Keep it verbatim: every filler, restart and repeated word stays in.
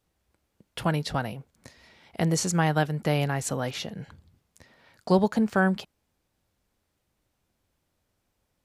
twenty twenty, and this is my eleventh day in isolation. Global confirmed